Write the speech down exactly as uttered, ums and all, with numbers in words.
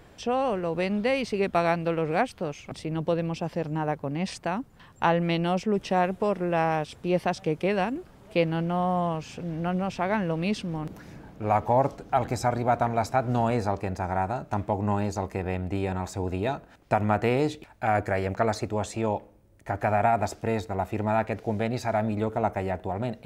Eso lo vende y sigue pagando los gastos. Si no podemos hacer nada con esta, al menos luchar por las piezas que quedan, que no nos, no nos hagan lo mismo. L'acord al que s'ha arribat amb l'Estat no és el que ens agrada, tampoc no és el que vam dir en el seu dia. Tanmateix, eh, creiem que la situació que quedarà després de la firma d'aquest conveni serà millor que la que hi ha actualment.